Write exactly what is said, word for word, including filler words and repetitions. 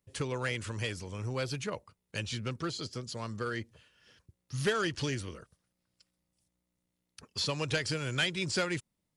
to Lorraine from Hazelden, who has a joke. And she's been persistent, so I'm very, very pleased with her. Someone texted in, in nineteen seventy-four,